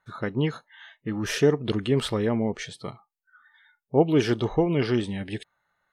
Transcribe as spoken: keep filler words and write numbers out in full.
одних и в ущерб другим слоям общества. Область же духовной жизни объективно